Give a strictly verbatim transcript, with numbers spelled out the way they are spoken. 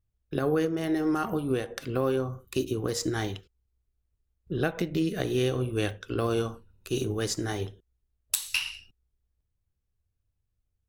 Lawe mene ma oywek loyo ki i West Nile? Lucky Dee aye oywek loyo ki i West Nile.